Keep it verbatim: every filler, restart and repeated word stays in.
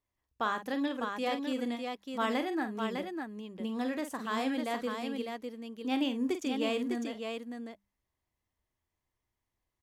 പാത്രങ്ങൾ വൃത്തിയാക്കിയതിന് വളരെ നന്ദി വളരെ നന്ദിയുണ്ട്. നിങ്ങളുടെ സഹായമില്ലാതിരുന്നെങ്കിൽ ഞാൻ എന്ത് ചെയ്യായിരുന്നെന്ന്